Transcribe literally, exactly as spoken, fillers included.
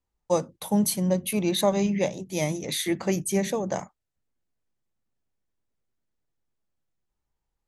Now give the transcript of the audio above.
我通勤的距离稍微远一点也是可以接受的。